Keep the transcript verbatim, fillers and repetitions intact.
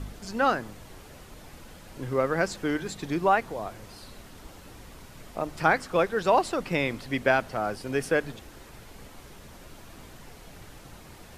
is none. And whoever has food is to do likewise. Um, tax collectors also came to be baptized, and they said,